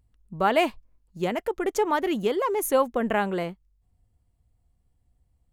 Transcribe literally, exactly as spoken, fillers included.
பலே, எனக்கு பிடிச்ச மாதிரி எல்லாமே சர்வ் பண்றாங்களே